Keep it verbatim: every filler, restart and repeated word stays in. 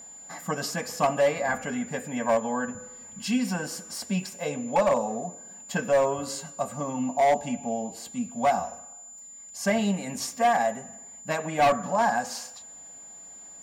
for the sixth Sunday after the Epiphany of our Lord, Jesus speaks a woe to those of whom all people speak well, saying instead that we are blessed